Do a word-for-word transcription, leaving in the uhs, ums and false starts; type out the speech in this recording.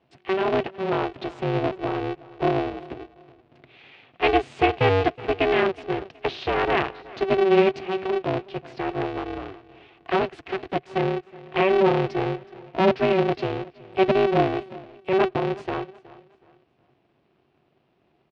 and I would love to see you at one, all of them. And a second quick announcement, a shout out to the new Take On Board Kickstarter alumni, Alex Cuthbertson, Anne Wellington, Audrey Energy, Ebony Worth, Emma Bonser,